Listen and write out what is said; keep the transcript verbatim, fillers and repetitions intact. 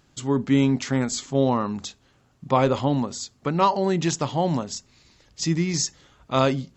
were being transformed by the homeless. But not only just the homeless. See, these uh,